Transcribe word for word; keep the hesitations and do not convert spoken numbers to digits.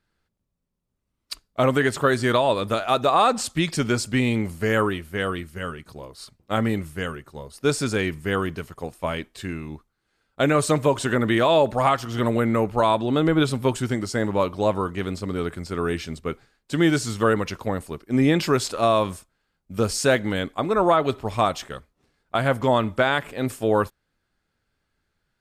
I don't think it's crazy at all. The, uh, the odds speak to this being very, very, very close. I mean, very close. This is a very difficult fight to... I know some folks are going to be, oh, Prochazkov's going to win, no problem. And maybe there's some folks who think the same about Glover, given some of the other considerations. But to me, this is very much a coin flip. In the interest of the segment, I'm going to ride with Prochazka. I have gone back and forth.